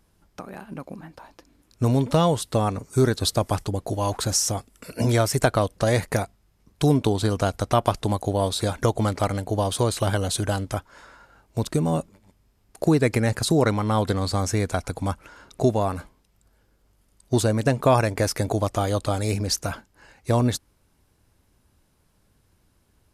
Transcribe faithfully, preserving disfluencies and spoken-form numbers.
ja dokumentointi? No mun tausta on yritystapahtumakuvauksessa ja sitä kautta ehkä tuntuu siltä, että tapahtumakuvaus ja dokumentaarinen kuvaus olisi lähellä sydäntä, mutta kyllä mä kuitenkin ehkä suurimman nautinnon saan siitä, että kun mä kuvaan, useimmiten kahden kesken kuvataan jotain ihmistä ja onnistuu